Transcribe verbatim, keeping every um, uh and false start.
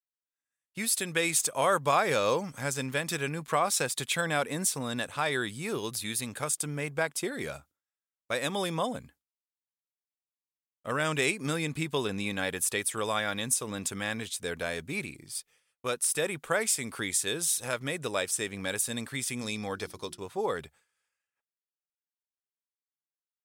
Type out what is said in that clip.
Houston-based R-Bio has invented a new process to churn out insulin at higher yields using custom-made bacteria. By Emily Mullen. Around eight million people in the United States rely on insulin to manage their diabetes, but steady price increases have made the life-saving medicine increasingly more difficult to afford.